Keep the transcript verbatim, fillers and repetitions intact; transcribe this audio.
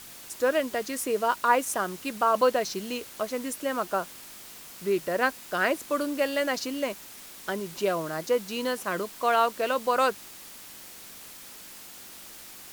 रेस्टॉरंटाची सेवा आयज सामकी बाबत आशिल्ली अशें दिसलें म्हाका. वेटराक कांयच पडून गेल्लें नाशिल्लें आनी जेवणाचे जिनस हाडूंक कळाव केलो बरोच.